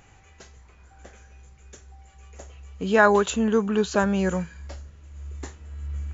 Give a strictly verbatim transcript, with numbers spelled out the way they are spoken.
я очень люблю самиру